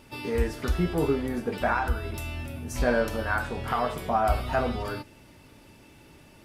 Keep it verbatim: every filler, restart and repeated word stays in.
is for people who use the battery instead of an actual power supply on a pedal board.